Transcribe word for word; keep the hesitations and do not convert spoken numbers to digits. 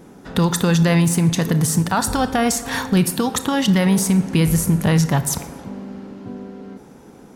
tūkstoš deviņsimt četrdesmit astotais līdz tūkstoš deviņsimt piecdesmitais gads.